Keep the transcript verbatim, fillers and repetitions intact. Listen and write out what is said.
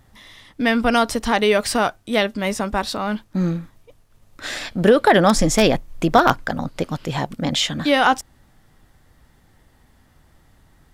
Men på något sätt har det ju också hjälpt mig som person. Mm. Brukar du någonsin säga tillbaka någonting åt de här människorna? Ja, att